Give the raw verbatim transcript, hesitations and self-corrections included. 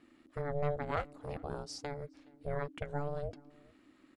I remember that quite well, sir, interrupted Roland.